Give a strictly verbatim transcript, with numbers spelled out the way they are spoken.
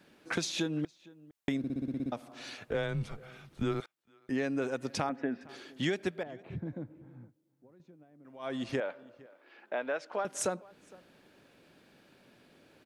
Christian and the Ian at the time says, "You at the back. What is your name and why are you here?" And that's quite something.